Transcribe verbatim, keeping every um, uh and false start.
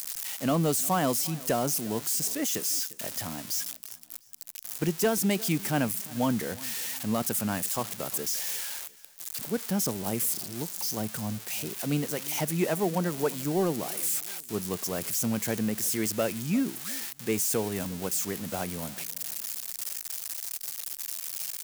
And on those files, he does look suspicious at times. But it does make you kind of wonder, and Latif and I have talked about this, what does a life look like on paper? I mean, it's like, have you ever wondered what your life would look like if someone tried to make a series about you based solely on what's written about you on paper?